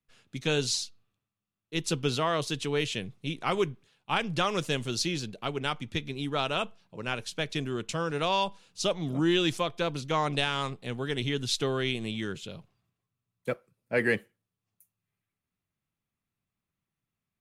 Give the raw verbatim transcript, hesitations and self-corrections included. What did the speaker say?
because it's a bizarro situation. He, I would, I'm done with him for the season. I would not be picking Erod up. I would not expect him to return at all. Something really fucked up has gone down, and we're going to hear the story in a year or so. Yep, I agree.